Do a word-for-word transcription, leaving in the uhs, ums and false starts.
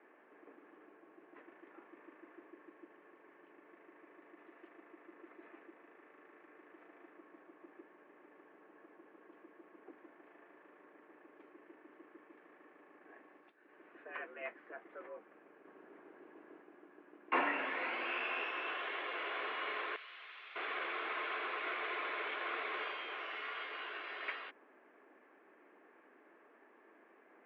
Fairly acceptable.